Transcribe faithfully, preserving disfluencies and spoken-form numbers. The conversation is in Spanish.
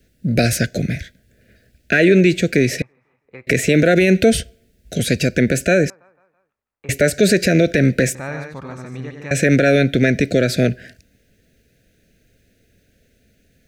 vas a comer. Hay un dicho que dice, el que siembra vientos, cosecha tempestades. Estás cosechando tempestades por la semilla que has sembrado en tu mente y corazón.